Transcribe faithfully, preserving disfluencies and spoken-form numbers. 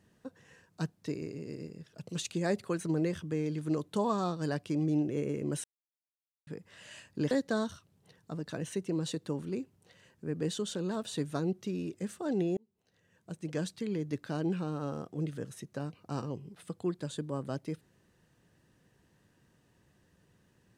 את, את משקיעה את כל זמנך בלבנות תואר, להקים מין מסע ולרתח, אבל כאן עשיתי מה שטוב לי, ובאיזשהו שלב שהבנתי איפה אני, אז ניגשתי לדקן האוניברסיטה, הפקולטה שבו עבדתי.